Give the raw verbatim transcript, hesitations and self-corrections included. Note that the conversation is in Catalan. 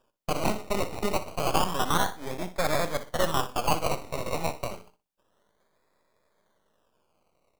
Serveix selecció d'accelerar amb la mà i evita haver de prémer el pedal de l'accelerador amb el peu.